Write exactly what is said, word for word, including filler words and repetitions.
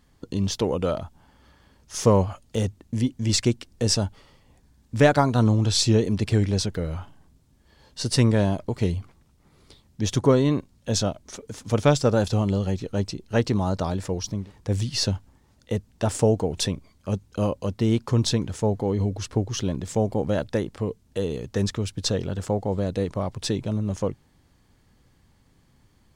en stor dør for, at vi, vi skal ikke, altså, hver gang der er nogen, der siger, jamen det kan jo ikke lade sig gøre, så tænker jeg, okay, hvis du går ind, altså, for, for det første er der efterhånden lavet rigtig, rigtig, rigtig meget dejlig forskning, der viser, at der foregår ting, og, og, og det er ikke kun ting, der foregår i hokus pokus land, det foregår hver dag på øh, danske hospitaler, det foregår hver dag på apotekerne, når folk